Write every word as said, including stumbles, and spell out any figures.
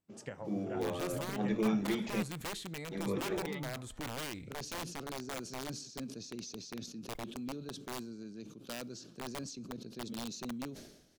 os investimentos determinados por lei. Receitas realizadas trezentos e sessenta e seis mil seiscentos e trinta e oito mil, despesas executadas trezentos e cinquenta e três milhões e cem mil,